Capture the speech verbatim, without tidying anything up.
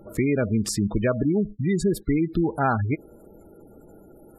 Feira vinte e cinco de abril diz respeito a